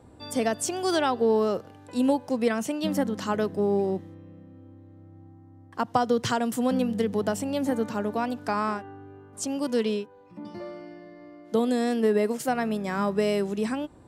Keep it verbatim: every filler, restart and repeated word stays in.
제가 친구들하고 이목구비랑 생김새도 다르고 아빠도 다른 부모님들보다 생김새도 다르고 하니까 친구들이 너는 왜 외국 사람이냐, 왜 우리 한